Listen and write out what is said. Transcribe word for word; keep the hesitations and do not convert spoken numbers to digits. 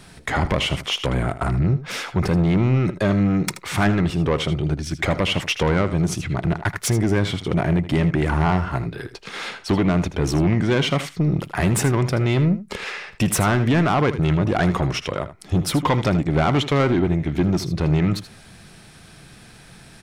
Körperschaftssteuer an. Unternehmen ähm, fallen nämlich in Deutschland unter diese Körperschaftssteuer, wenn es sich um eine Aktiengesellschaft oder eine GmbH handelt. Sogenannte Personengesellschaften, Einzelunternehmen, die zahlen wie ein Arbeitnehmer die Einkommensteuer. Hinzu kommt dann die Gewerbesteuer, die über den Gewinn des Unternehmens